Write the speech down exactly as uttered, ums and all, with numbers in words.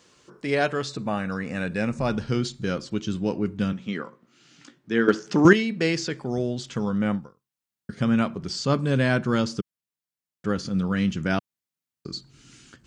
the address to binary and identified the host bits, which is what we've done here. There are three basic rules to remember. You're coming up with the subnet address, the address, and the range of values.